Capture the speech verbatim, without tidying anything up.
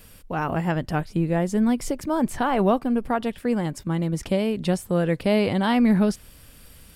Wow, I haven't talked to you guys in like six months. Hi, welcome to Project Freelance. My name is Kay, just the letter K, and I am your host.